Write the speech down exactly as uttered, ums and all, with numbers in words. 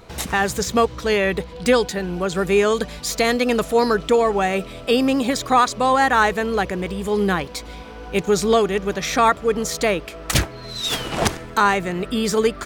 As the smoke cleared, Dilton was revealed, standing in the former doorway, aiming his crossbow at Ivan like a medieval knight. It was loaded with a sharp wooden stake. Ivan easily